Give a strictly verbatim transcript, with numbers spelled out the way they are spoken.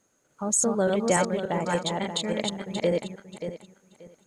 Also loaded download baggage entered and completed.